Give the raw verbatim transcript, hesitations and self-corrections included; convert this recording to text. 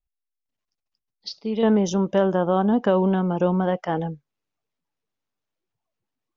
Estira més un pèl de dona que una maroma de cànem.